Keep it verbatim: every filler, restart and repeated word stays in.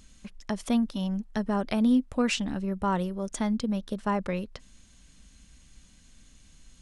of thinking about any portion of your body will tend to make it vibrate.